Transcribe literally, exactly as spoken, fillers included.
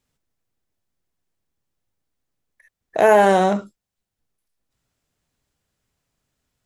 呃，